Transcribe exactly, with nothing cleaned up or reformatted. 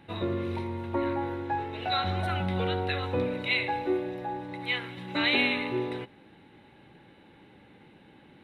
뭔가 항상 버릇되었던 게 그냥 나의